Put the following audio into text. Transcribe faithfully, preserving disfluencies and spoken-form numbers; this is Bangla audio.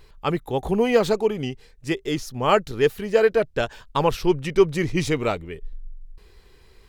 আমি কখনোই আশা করিনি যে এই স্মার্ট রেফ্রিজারেটরটা আমার সবজি টবজির হিসেব রাখবে!